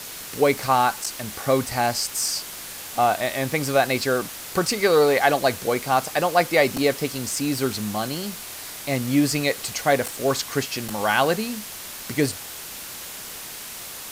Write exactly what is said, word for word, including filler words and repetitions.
boycotts and protests uh, and, and things of that nature. Particularly, I don't like boycotts. I don't like the idea of taking Caesar's money and using it to try to force Christian morality, because